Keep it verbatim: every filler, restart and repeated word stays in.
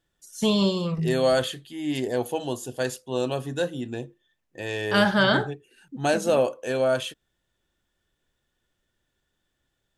Eu Sim. acho que é o famoso, você faz plano, a vida ri, né? É... Aham. Mas, ó, eu acho